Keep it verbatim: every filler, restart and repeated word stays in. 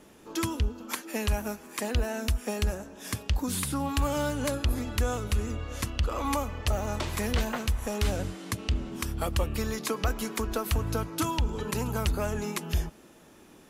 Du, ela, ela, ela kusuma la vidavi kama ah, ela, ela hapa kilichobaki kutafuta tu ndinga kali.